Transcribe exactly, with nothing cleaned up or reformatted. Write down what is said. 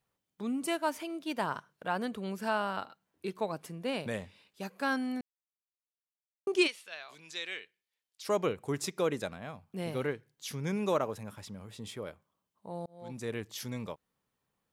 문제가 생기다라는 동사일 것 같은데 네. 약간 신기했어요. 문제를 트러블, 골칫거리잖아요. 네. 이거를 주는 거라고 생각하시면 훨씬 쉬워요. 어... 문제를 주는 거.